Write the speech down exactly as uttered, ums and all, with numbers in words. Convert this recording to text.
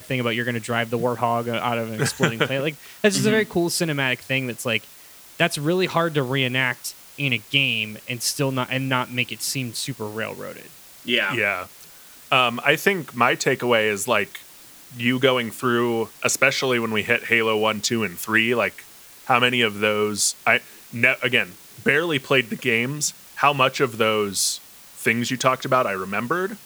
thing about you're going to drive the warthog out of an exploding plane. Like that's just mm-hmm. a very cool cinematic thing. That's like that's really hard to reenact in a game and still not and not make it seem super railroaded. Yeah, yeah. Um, I think my takeaway is like you going through, especially when we hit Halo one, two, and three. Like how many of those I ne- again barely played the games. How much of those things you talked about I remembered,